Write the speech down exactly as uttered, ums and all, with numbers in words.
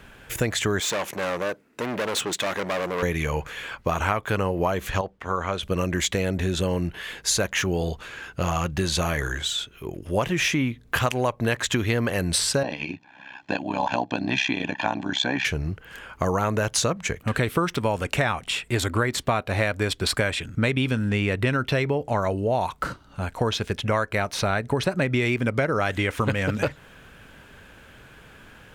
thinks to herself now, that thing Dennis was talking about on the radio, about how can a wife help her husband understand his own sexual uh, desires. What does she cuddle up next to him and say that will help initiate a conversation around that subject? Okay, first of all, the couch is a great spot to have this discussion. Maybe even the uh, dinner table or a walk. Uh, of course, if it's dark outside, of course, that may be even a better idea for men.